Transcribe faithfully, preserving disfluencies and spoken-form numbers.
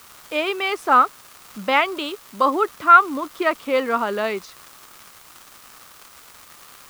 एहिमे सँ बैण्डी बहुत ठाम मुख्य खेल रहल अछि।